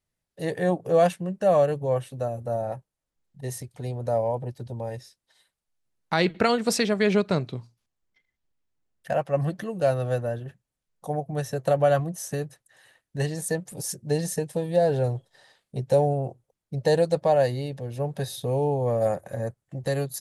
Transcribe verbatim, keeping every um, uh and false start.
Eu, eu, eu acho muito da hora, eu gosto da, da, desse clima da obra e tudo mais. Aí, pra onde você já viajou tanto? Cara, pra muito lugar, na verdade. Como eu comecei a trabalhar muito cedo, desde sempre, desde cedo foi viajando. Então, interior da Paraíba, João Pessoa, é, interior do